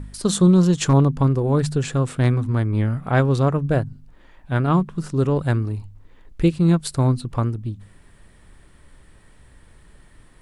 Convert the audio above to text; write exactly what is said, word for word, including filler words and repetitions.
Just as soon as it shone upon the oyster-shell frame of my mirror, I was out of bed, and out with little Emily, picking up stones upon the beach.